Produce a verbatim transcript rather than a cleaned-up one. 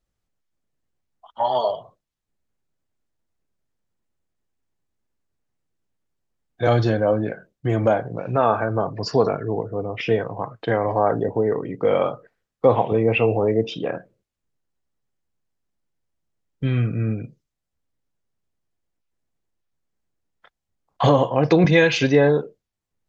哦，了解了解，明白明白，那还蛮不错的。如果说能适应的话，这样的话也会有一个更好的一个生活的一个体验。嗯嗯，而冬天时间